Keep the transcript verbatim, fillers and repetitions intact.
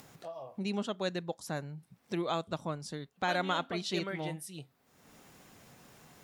Oo. Hindi mo siya pwede buksan throughout the concert para ma-appreciate mo. Emergency.